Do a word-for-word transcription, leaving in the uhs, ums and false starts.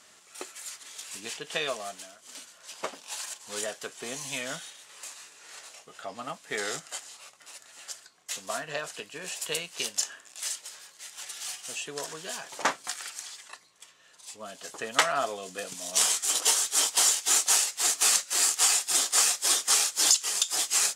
You get the tail on there. We got the fin here. We're coming up here. We might have to just take and let's see what we got. We want to thin her out a little bit more.